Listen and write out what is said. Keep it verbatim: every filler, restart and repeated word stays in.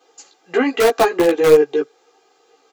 during that time the the, the